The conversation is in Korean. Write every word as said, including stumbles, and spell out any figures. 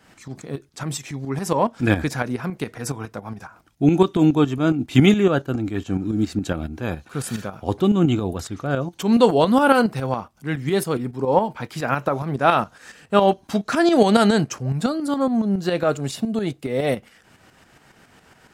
귀국, 잠시 귀국을 해서 네. 그 자리에 함께 배석을 했다고 합니다. 온 것도 온 거지만 비밀리에 왔다는 게 좀 의미심장한데 그렇습니다. 어떤 논의가 오갔을까요? 좀 더 원활한 대화를 위해서 일부러 밝히지 않았다고 합니다. 어, 북한이 원하는 종전선언 문제가 좀 심도 있게